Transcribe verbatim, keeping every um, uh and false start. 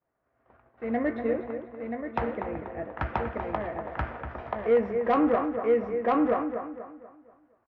Day number two, day number two, edit, edit, edit, is Gumdrop, is Gumdrop.